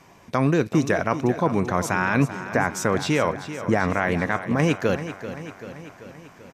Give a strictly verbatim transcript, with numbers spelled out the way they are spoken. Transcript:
ต้องเลือกที่จะรับรู้ข้อมูลข่าวสารจากโซเชียลอย่างไรนะครับไม่ให้เกิด